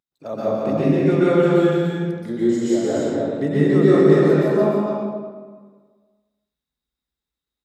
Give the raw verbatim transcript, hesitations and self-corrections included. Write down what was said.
Ya bak beni gördün. Güçlü yani. Beni gördün.